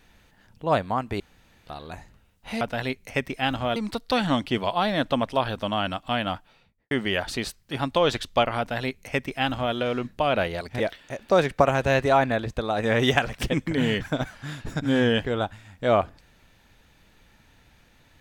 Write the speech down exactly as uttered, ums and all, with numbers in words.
Loimaan biilalle. Eli heti N H L. Niin, mutta toihan on kiva. Aineettomat lahjat on aina, aina hyviä. Siis ihan toiseksi parhaita, eli heti N H L-löylyn paidan jälkeen. Ja toiseksi parhaita heti aineellisten lahjojen jälkeen. niin. niin. Kyllä, joo.